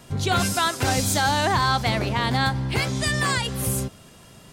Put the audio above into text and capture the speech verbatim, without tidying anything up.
Your front row, so how very Hannah. Hit the lights!